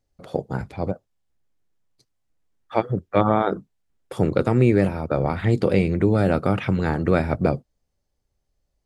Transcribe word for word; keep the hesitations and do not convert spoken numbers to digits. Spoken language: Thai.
ผมอ่ะเพราะแบบ เพราะผมก็ผมก็ต้องมีเวลาแบบว่าให้ตัวเองด้วยแล้วก็ทำงานด้วยครับแบบ